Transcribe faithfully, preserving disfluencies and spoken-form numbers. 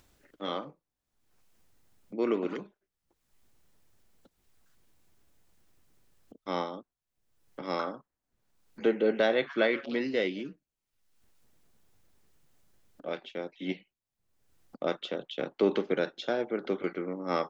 हाँ, बोलो बोलो। हाँ हाँ, डायरेक्ट फ्लाइट मिल जाएगी। अच्छा ये, अच्छा अच्छा, तो तो फिर अच्छा है, फिर तो फिर तो हाँ,